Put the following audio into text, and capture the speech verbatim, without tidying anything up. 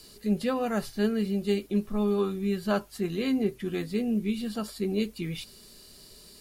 Тӗнче вара сцена ҫинче импровизациленӗ тӳресен виҫӗ сассине тивӗҫнӗ.